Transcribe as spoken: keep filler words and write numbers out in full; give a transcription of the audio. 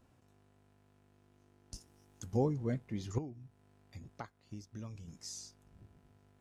The boy went to his room and packed his belongings.